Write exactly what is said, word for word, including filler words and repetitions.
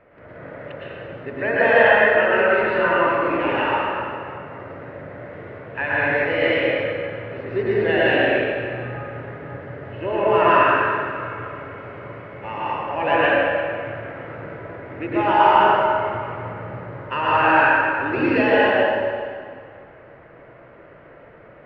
The present condition of India, I can say, spiritually, so much uh, tolerant, because our leaders